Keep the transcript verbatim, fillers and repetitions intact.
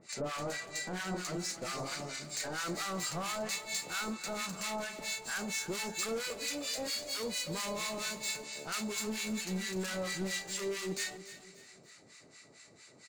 Star, I'm a star, I'm a heart, I'm a heart, I'm so pretty and so smart, I'm really lovely.